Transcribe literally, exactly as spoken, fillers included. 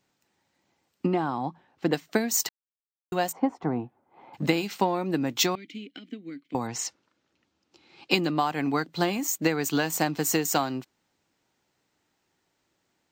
Now, for the first time in U S history, they form the majority of the workforce. In the modern workplace, there is less emphasis on